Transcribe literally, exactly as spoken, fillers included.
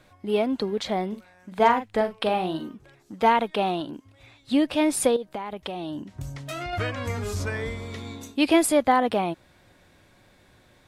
连读成 that again, that again. You can say that again. You can say that again.